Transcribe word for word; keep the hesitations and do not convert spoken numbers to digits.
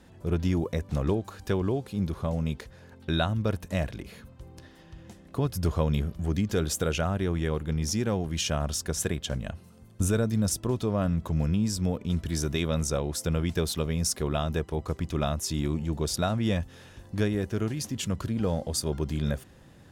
rodil etnolog, teolog in duhovnik Lambert Ehrlich. Kot duhovni voditelj stražarjev je organiziral višarska srečanja. Zaradi nasprotovanj komunizmu in prizadevanj za ustanovitev slovenske vlade po kapitulaciji Jugoslavije ga je teroristično krilo osvobodilne